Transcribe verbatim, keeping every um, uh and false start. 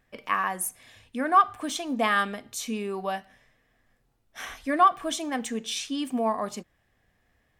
as you're not pushing them to, you're not pushing them to achieve more or to,